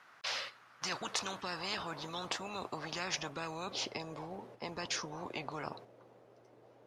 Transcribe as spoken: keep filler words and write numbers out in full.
Des routes non pavées relient Mantoum aux villages de Bawok, Embu, Mbatchubu et Gola.